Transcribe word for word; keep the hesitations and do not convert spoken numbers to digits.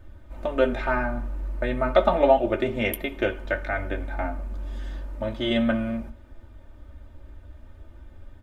ต้องเดินทางไปมาก็ต้องระวังอุบัติเหตุที่เกิดจากการเดินทางบางทีมัน